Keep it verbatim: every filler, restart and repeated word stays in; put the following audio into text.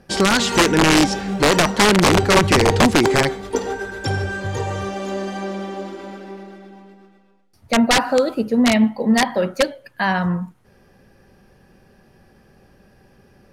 slash Vietnamese để đọc thêm những câu chuyện thú vị khác. Trong quá khứ thì chúng em cũng đã tổ chức um,